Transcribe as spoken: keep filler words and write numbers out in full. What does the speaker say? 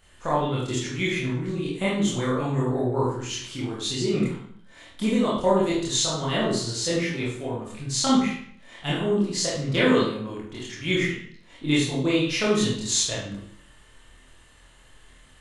Problem of distribution really ends where owner or worker secures his income. Giving a part of it to someone else is essentially a form of consumption, and only secondarily a mode of distribution. It is the way chosen to spend them.